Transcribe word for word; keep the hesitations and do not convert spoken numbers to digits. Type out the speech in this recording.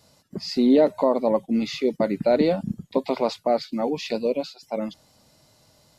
Si hi ha acord de la comissió paritària, totes les parts negociadores estaran.